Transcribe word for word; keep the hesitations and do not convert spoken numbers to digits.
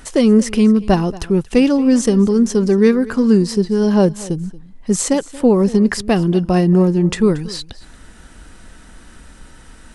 Things came about through a fatal resemblance of the river Calusa to the Hudson, as set forth and expounded by a northern tourist.